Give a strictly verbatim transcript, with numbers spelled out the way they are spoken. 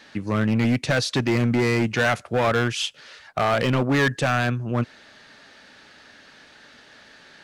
you've learned. You know, you tested the N B A draft waters uh, in a weird time when